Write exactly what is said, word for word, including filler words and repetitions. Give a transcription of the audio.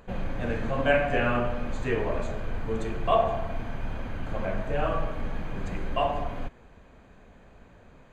and then come back down, stabilizer. Rotate up, come back down, rotate up,